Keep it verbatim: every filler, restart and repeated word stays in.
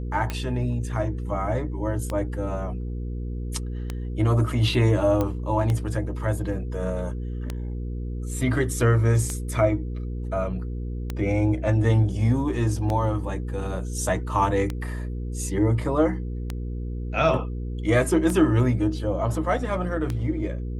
action-y type vibe, where it's like, uh, you know, the cliche of, oh, I need to protect the president, the Secret Service type um, thing. And then you is more of like a psychotic serial killer. Oh. Yeah, it's a, it's a really good show. I'm surprised you haven't heard of You yet.